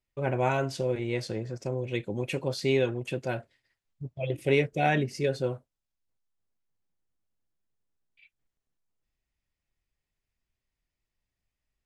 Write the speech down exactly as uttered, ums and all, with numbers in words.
garbanzo y eso, y eso está muy rico. Mucho cocido, mucho tal. El frío está delicioso.